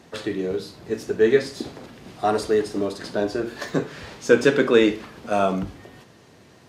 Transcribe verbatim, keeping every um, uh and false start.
Studios. It's the biggest. Honestly, it's the most expensive. So typically, um,